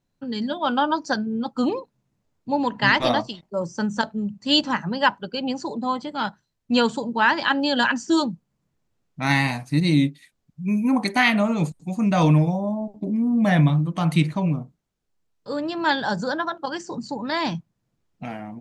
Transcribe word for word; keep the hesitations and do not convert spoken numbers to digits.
đến lúc mà nó nó sần nó cứng, mua một cái thì nó Vâng. chỉ kiểu sần sật, thi thoảng mới gặp được cái miếng sụn thôi, chứ còn nhiều sụn quá thì ăn như là ăn xương. À thế thì nhưng mà cái tai nó là- có phần đầu nó cũng mềm mà nó toàn thịt không à? Ừ, nhưng mà ở giữa nó vẫn có cái sụn sụn này. À